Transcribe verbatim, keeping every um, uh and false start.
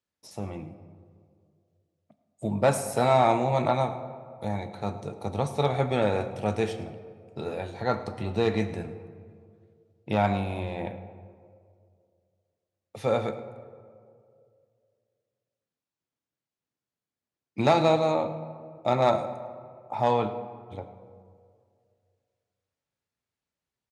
خاصة مني. بس انا عموما انا يعني كد- كدراسة انا بحب التراديشنال، الحاجة التقليدية جدا يعني. ف... ف... لا لا لا، انا هقول لك.